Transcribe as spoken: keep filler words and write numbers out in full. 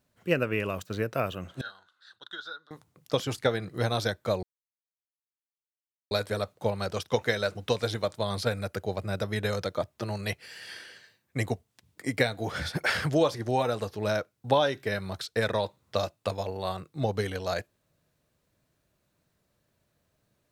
Pientä viilausta siellä taas on. Joo, mutta kyllä se, tossa just kävin yhden asiakkaan olet vielä kolmetoista kokeilleet, mutta totesivat vaan sen, että kun ovat näitä videoita kattonut, niin, niin kuin ikään kuin vuosi vuodelta tulee vaikeammaksi erottaa tavallaan mobiililaitteet